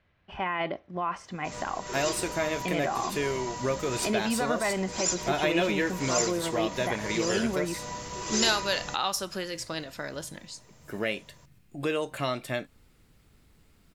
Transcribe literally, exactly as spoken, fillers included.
had lost myself. I also kind of connect to Rocco the Spatulus. And if you've ever been in this type of situation, uh, I know you're you familiar with this, Rob Devin. Have you heard of this? You... No, but also please explain it for our listeners. Great. Little content.